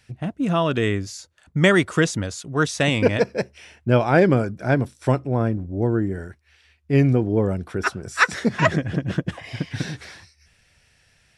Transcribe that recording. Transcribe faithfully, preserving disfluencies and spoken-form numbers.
Happy holidays. Merry Christmas. We're saying it. No, I am a I'm a frontline warrior in the war on Christmas.